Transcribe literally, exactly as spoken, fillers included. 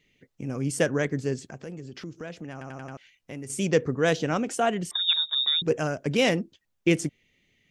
You know, he set records as, I think, as a true freshman out, out, out and to see the progression, I'm excited to see. But uh, again, it's